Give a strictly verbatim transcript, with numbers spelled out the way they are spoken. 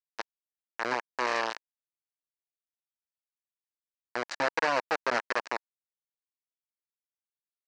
Несмотря на